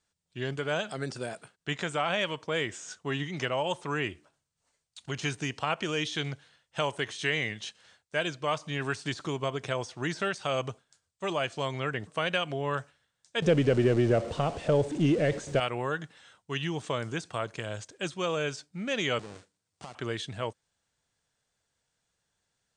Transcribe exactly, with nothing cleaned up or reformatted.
You into that? I'm into that. Because I have a place where you can get all three, which is the Population Health Exchange. That is Boston University School of Public Health's resource hub for lifelong learning. Find out more at w w w dot pop health e x dot org, where you will find this podcast as well as many other population health